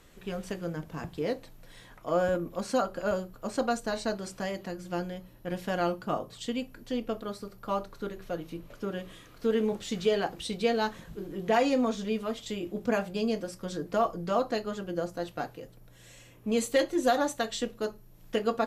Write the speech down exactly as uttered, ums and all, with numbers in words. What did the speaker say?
na pakiet. Oso osoba starsza dostaje tak zwany referral code, czyli, czyli po prostu kod, który, który, który mu przydziela, przydziela, daje możliwość, czyli uprawnienie do, do, do tego, żeby dostać pakiet. Niestety zaraz tak szybko tego pakietu